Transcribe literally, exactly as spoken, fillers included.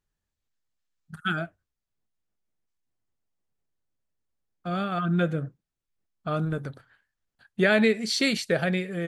Ha, aa, anladım. Anladım. Yani şey işte hani